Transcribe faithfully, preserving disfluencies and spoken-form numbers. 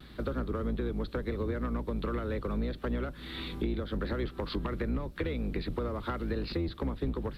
Naturalmente demuestra que el gobierno no controla la economía española y los empresarios por su parte no creen que se pueda bajar del seis coma cinco por ciento